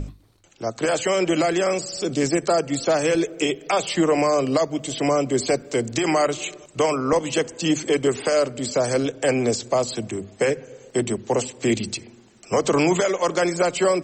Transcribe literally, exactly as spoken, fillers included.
La création de l'Alliance des États du Sahel est assurément l'aboutissement de cette démarche dont l'objectif est de faire du Sahel un espace de paix et de prospérité. Notre nouvelle organisation